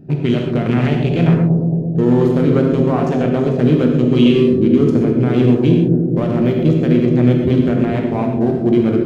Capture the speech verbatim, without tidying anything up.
Fill up करना है, ठीक है ना। तो सभी बच्चों को आशा करता हूँ कि सभी बच्चों को ये वीडियो समझ में आई होगी और हमें किस तरीके से हमें फिल करना है फॉर्म को पूरी मदद